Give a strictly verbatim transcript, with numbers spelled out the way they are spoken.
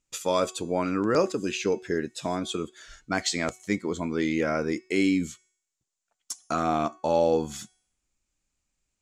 five to one in a relatively short period of time, sort of maxing out. I think it was on the uh, the eve uh, of